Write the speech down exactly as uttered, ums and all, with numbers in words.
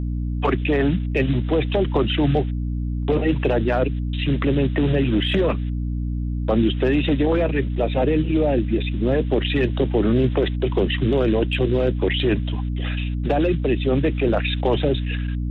porque el, el impuesto al consumo puede entrañar simplemente una ilusión. Cuando usted dice yo voy a reemplazar el I V A del diecinueve por ciento por un impuesto al consumo del ocho o nueve por ciento, da la impresión de que las cosas